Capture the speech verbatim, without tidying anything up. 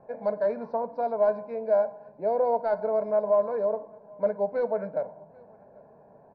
మనకు ఐదు సంవత్సరాల రాజకీయంగా ఎవరో ఒక అగ్రవర్ణాల వాళ్ళు ఎవరో మనకు ఉపయోగపడి ఉంటారు.